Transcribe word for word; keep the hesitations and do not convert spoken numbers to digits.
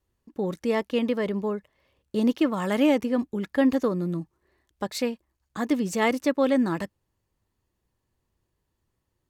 പൂർത്തിയാക്കേണ്ടി വരുമ്പോൾ എനിക്ക് വളരെയധികം ഉത്കണ്ഠ തോന്നുന്നു, പക്ഷേ അത് വിചാരിച്ച പോലെ നട